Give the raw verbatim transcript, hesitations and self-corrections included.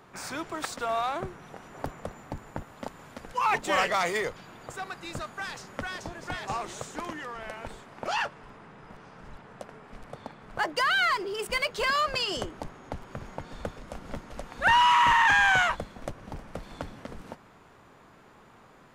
Superstar. Watch Look it! What I got here. Some of these are fresh, fresh, fresh. I'll sue your ass. Ah! A gun! He's gonna kill me! Ah!